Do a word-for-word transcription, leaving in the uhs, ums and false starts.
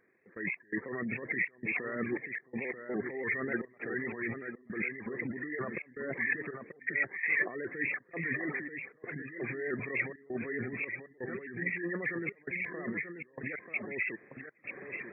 ponad dwa tysiące wojskowo położonego na terenie wojennego Belżników buduje naprawdę świetne naprawdę, ale to jest naprawdę wielki w, w rozwoju województwa. Nigdzie nie możemy zdawać sprawy, w jaki sposób